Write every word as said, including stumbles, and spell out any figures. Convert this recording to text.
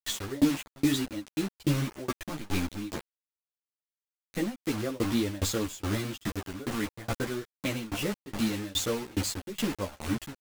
syringe using an eighteen or twenty gauge needle. Connect the yellow D M S O syringe to the delivery catheter and inject the D M S O in sufficient volume to